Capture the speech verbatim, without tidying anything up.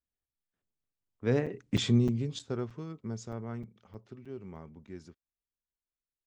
Ve işin ilginç tarafı mesela ben hatırlıyorum abi bu gezi